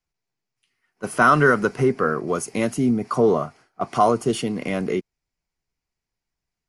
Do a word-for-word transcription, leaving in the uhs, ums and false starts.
The founder of the paper was Antti Mikkola, a politician and a